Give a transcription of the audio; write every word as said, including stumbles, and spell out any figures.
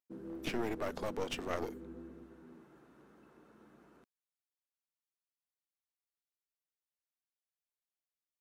Curated by Club Ultraviolet.